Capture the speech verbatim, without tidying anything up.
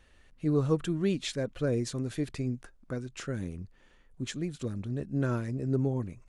He will hope to reach that place on the fifteenth by the train, which leaves London at nine in the morning.